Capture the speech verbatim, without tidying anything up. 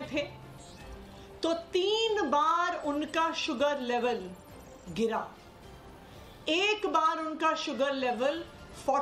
थे तो तीन बार उनका शुगर लेवल गिरा। एक बार उनका शुगर लेवल